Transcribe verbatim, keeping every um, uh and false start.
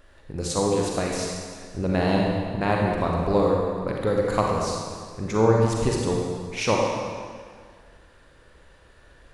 in the soldier's face, and the man, maddened by the blow, let go the cutlass, and drawing his pistol, shot.